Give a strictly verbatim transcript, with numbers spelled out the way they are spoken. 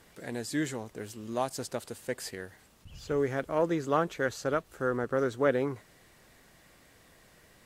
And as usual, there's lots of stuff to fix here. So we had all these lawn chairs set up for my brother's wedding.